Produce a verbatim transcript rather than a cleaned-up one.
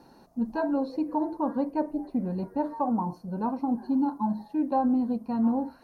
Le tableau ci-contre récapitule les performances de l'Argentine en Sudamericano